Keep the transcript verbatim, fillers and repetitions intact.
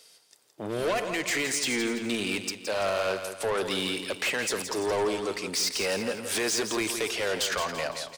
What nutrients do you need uh, for the appearance of glowy looking skin, visibly thick hair, and strong nails?